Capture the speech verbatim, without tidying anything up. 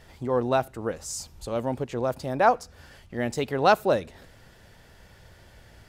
your left wrists. So everyone put your left hand out. You're going to take your left leg.